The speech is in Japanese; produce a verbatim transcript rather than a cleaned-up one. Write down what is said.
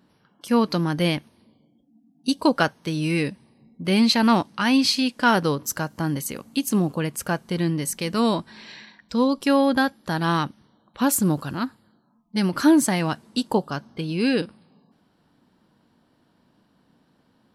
京都までイコカっていう電車の アイシー カードを使ったんですよ。いつもこれ使ってるんですけど、東京だったらパスモかな？でも関西はイコカっていう